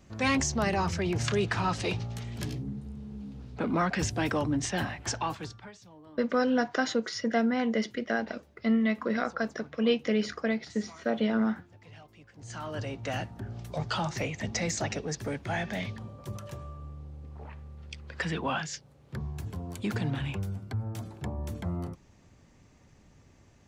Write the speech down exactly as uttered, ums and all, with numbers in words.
Banks might offer you free coffee, but Marcus by Goldman Sachs offers personal loans. Võib-olla tasuks seda meeldes pidada, enne kui hakata poliitilist korrektsust sarjama. Consolidate debt or coffee that tastes like it was brewed by a bank. Because it was. You can money.